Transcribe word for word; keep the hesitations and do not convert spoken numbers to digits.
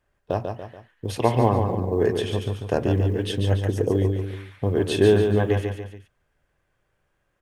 صح. بصراحة ما ما بقتش شاطر في التعليم، ما بقتش مركز قوي، ما بقتش دماغي